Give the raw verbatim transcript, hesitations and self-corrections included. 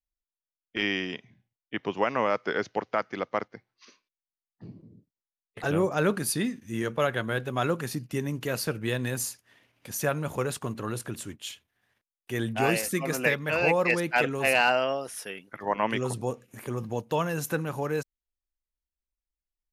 Y, y pues bueno, ¿verdad? Es portátil aparte. Algo, claro. algo que sí, y yo para cambiar de tema, algo que sí tienen que hacer bien es que sean mejores controles que el Switch. Que el joystick Ay, esté mejor, güey, que, que los pegado, sí. ergonómico. Que los, que los botones estén mejores.